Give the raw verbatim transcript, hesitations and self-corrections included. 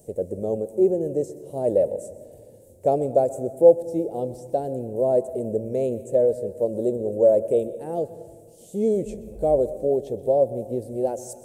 Yet at the moment, even in these high levels, coming back to the property, I'm standing right in the main terrace in front of the living room where I came out. Huge covered porch above me gives me that